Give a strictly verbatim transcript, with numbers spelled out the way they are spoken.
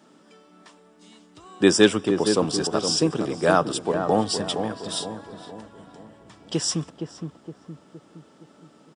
Desejo que possamos estar sempre ligados por bons sentimentos. Que sim, que sim, que sim, que sim.